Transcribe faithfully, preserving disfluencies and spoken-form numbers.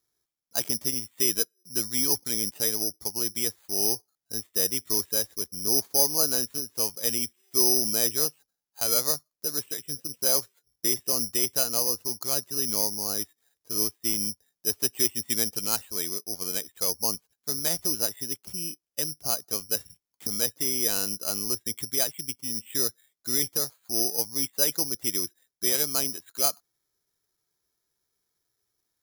I continue to say that the reopening in China will probably be a slow and steady process with no formal announcements of any full measures. However, the restrictions themselves, based on data and others, will gradually normalise to those seen the situation seen internationally over the next twelve months. For metals, actually, the key impact of this committee and, and loosening could be actually be to ensure greater flow of recycled materials. Bear in mind that scrap